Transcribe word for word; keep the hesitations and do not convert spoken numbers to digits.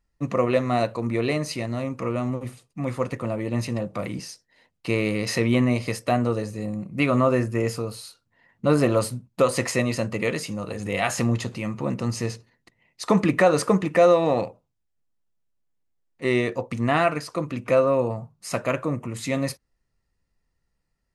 un problema con violencia, ¿no? Hay un problema muy, f- muy fuerte con la violencia en el país que se viene gestando desde, digo, no desde esos, no desde los dos sexenios anteriores, sino desde hace mucho tiempo. Entonces, es complicado, es complicado eh, opinar, es complicado sacar conclusiones